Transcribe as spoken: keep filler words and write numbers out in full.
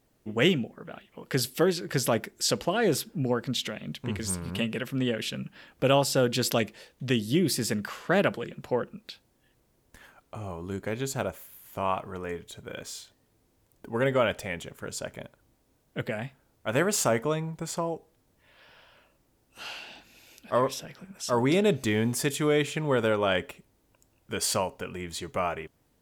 way more valuable because first because like supply is more constrained because mm-hmm. you can't get it from the ocean, but also just like the use is incredibly important. Oh, Luke, I just had a thought related to this. We're gonna go on a tangent for a second. Okay. Are they recycling the salt? Are, recycling the salt. Are we in a Dune situation where they're like the salt that leaves your body?